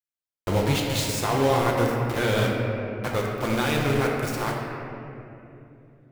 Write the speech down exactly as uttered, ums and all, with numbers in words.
aber richtig sauer hat er, äh, hat er von Neidl hat gesagt,